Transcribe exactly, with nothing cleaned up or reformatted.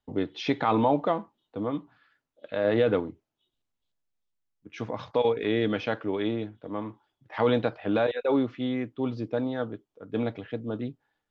وبتشيك على الموقع، تمام، آه يدوي، بتشوف اخطائه ايه، مشاكله ايه، تمام، بتحاول انت تحلها يدوي. وفي تولز تانية بتقدم لك الخدمه دي